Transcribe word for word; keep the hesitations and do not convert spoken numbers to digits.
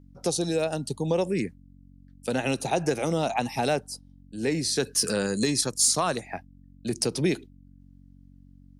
تصل إلى أن تكون مرضية. فنحن نتحدث هنا عن حالات ليست ليست صالحة للتطبيق.